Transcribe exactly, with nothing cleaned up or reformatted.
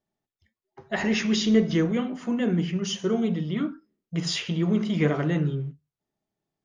Aḥric wis sin ad d-yawi ɣef unamek n usefru ilelli deg tsekliwin tigreɣlanin.